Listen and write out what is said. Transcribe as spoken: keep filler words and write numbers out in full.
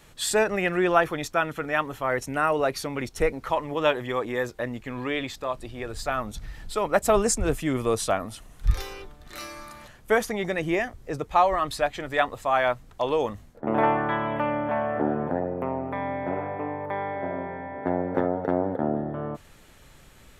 Certainly in real life, when you stand in front of the amplifier, it's now like somebody's taking cotton wool out of your ears and you can really start to hear the sounds. So let's have a listen to a few of those sounds. First thing you're going to hear is the power amp section of the amplifier alone.